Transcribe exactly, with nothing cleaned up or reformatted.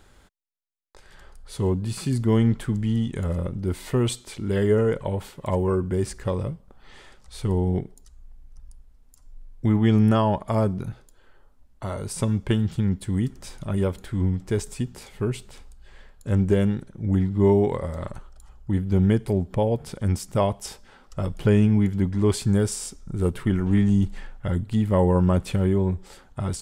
So this is going to be uh, the first layer of our base color. So we will now add uh, some painting to it. I have to test it first, and then we'll go uh, with the metal part and start uh, playing with the glossiness that will really uh, give our material uh,